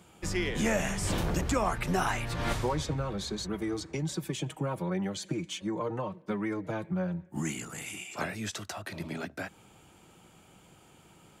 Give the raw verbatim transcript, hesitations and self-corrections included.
Here. Yes, the Dark Knight. Voice analysis reveals insufficient gravel in your speech. You are not the real Batman. Really? Why are you still talking to me like Bat?